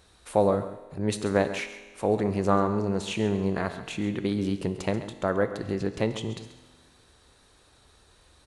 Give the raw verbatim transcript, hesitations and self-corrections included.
Follow, and Mister Vetch, folding his arms and assuming an attitude of easy contempt, directed his attention to